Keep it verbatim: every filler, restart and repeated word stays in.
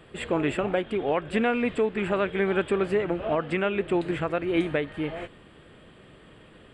Condition. বাইকটি originally চৌত্রিশ হাজার কিলোমিটার চলেছে এবং অরিজিনালি চৌত্রিশ হাজার এই বাইকে